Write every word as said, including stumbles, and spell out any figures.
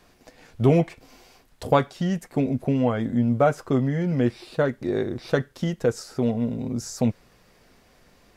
Donc, trois kits qui ont, qui ont une base commune, mais chaque, chaque kit a son, son